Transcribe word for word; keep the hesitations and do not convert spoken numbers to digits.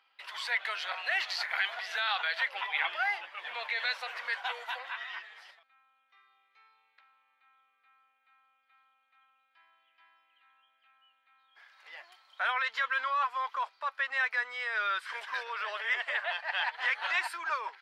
Et tout ça, quand je ramenais, je dis c'est quand même bizarre. Ben j'ai compris après. Il manquait vingt centimètres d'eau au fond. Alors les Diables Noirs vont encore pas peiner à gagner euh, ce concours aujourd'hui. Il n'y a que des sous l'eau.